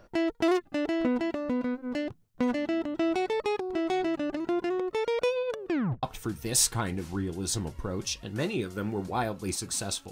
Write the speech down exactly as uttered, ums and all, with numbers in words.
For this kind of realism approach, and many of them were wildly successful.